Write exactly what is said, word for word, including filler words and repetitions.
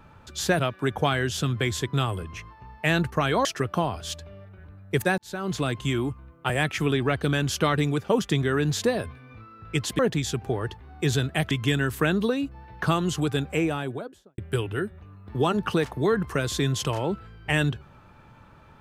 Setup requires some basic knowledge and prior extra cost. If that sounds like you, I actually recommend starting with Hostinger instead. Its security support is an beginner-friendly, comes with an A I website builder, one-click WordPress install, and